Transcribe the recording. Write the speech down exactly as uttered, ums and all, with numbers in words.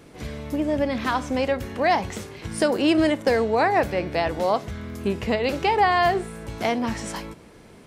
We live in a house made of bricks, so even if there were a big bad wolf, he couldn't get us. And Knox is like,